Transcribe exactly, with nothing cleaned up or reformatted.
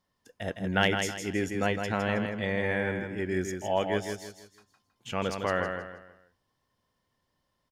at, at night. night. It is nighttime, and, and it is August. August. Sean Esquire.